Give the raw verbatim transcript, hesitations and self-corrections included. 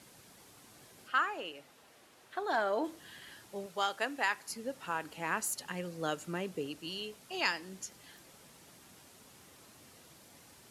Hi. Hello. Welcome back to the podcast. I love my baby. And